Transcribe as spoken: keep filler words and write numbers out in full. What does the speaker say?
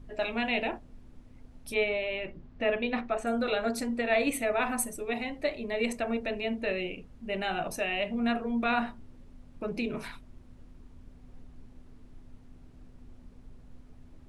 de tal manera que terminas pasando la noche entera ahí, se baja, se sube gente y nadie está muy pendiente de, de nada. O sea, es una rumba continua.